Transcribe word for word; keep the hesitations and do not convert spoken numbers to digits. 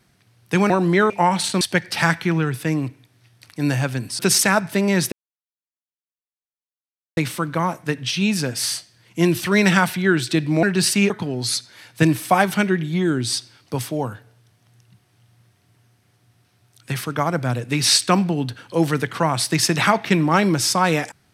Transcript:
They want more mere awesome, spectacular thing in the heavens. The sad thing is that they forgot that Jesus, in three and a half years, did more to see miracles than five hundred years before. They forgot about it. They stumbled over the cross. They said, how can my Messiah